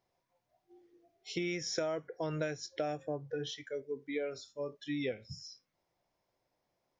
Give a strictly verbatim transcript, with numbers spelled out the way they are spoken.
He served on the staff of the Chicago Bears for three years.